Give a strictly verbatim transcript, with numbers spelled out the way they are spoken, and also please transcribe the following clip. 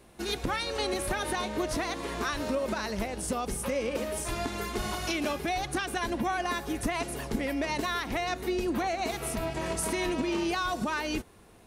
The prime ministers I could check and global heads of states, innovators and world architects, women are heavyweights. Still we are white.